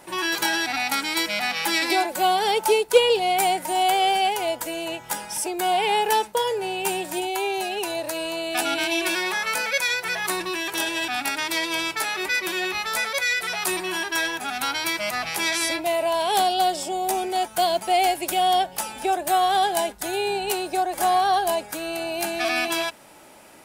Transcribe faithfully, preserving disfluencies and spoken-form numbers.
Γιωργάκη και Λεβέντη, σήμερα πανηγύρι. Σήμερα αλλάζουν τα παιδιά, Γιωργάκη, Γιωργάκη.